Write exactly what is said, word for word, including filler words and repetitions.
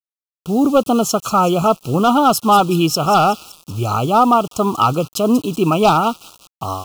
पूर्वतनसखायः पुनः अस्माभिः सह व्यायामार्थम् आगच्छन् इति मया